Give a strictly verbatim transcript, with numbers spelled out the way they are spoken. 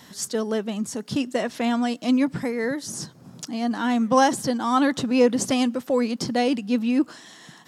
still living. So keep that family in your prayers. And I am blessed and honored to be able to stand before you today to give you